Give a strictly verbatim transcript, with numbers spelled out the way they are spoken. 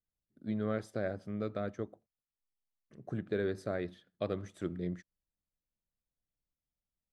Üniversite hayatında daha çok kulüplere vesaire adamış durumdayım.